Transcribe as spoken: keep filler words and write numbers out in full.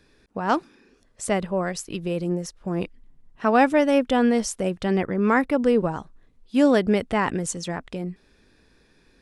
Well, said Horace, evading this point, however they've done this, they've done it remarkably well. You'll admit that, Missus Rapkin.